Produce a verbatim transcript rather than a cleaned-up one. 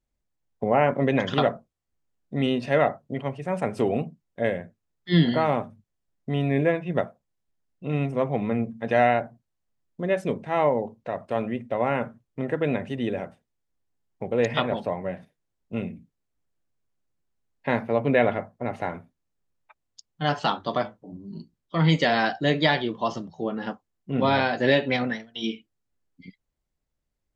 ผมว่ามันเป็นหนังที่แบบครับมีใช้แบบมีความคิดสร้างสรรค์สูงเออแล้วก็อืมอืมมีเนื้อเรื่องที่แบบอืมสำหรับผมมันอาจจะไม่ได้สนุกเท่ากับจอห์นวิกแต่ว่ามันก็เป็นหนังที่ดีแหละครับผมก็เลยให้อันครับผมดับสองไปอืมอ่าสำหรับคุณแดนล่ะครับอันดับสามอันดับสามต่อไปผมค่อนข้างที่จะเลือกยากอยู่พอสมควรนะครับว่าอืมครับจะเลือกแนวไหนมาดี